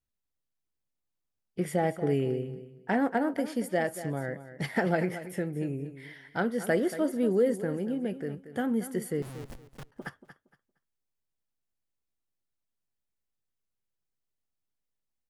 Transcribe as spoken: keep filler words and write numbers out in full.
Exactly. I don't I don't think she's that smart. Like to me. I'm just like, you're supposed to be wisdom and you make the dumbest decision.